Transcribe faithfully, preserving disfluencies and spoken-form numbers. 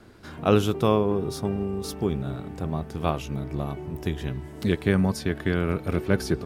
ale że to są spójne tematy ważne dla tych ziem. Jakie emocje, jakie refleksje to